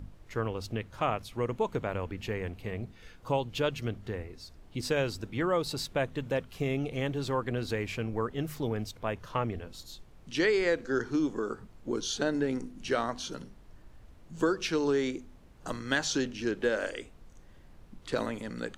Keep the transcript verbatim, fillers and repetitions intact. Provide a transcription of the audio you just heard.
Journalist Nick Kotz wrote a book about L B J and King called Judgment Days. He says the Bureau suspected that King and his organization were influenced by communists. J. Edgar Hoover was sending Johnson virtually a message a day telling him that